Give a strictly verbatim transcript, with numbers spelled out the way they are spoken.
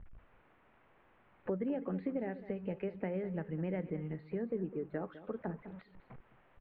Podria considerar-se que aquesta és la primera generació de videojocs portàtils.